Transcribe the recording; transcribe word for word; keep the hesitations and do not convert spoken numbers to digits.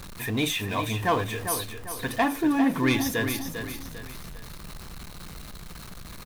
definition of intelligence, but everyone agrees that